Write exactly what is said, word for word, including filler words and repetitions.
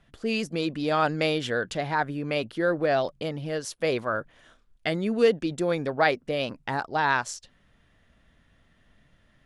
please me beyond measure to have you make your will in his favor, and you would be doing the right thing at last.